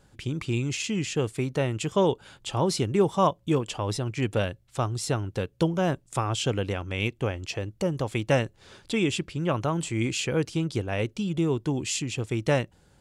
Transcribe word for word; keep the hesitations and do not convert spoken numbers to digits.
频频试射飞弹之后，朝鲜六号又朝向日本方向的东岸发射了两枚短程弹道飞弹，这也是平壤当局十二天以来第六度试射飞弹。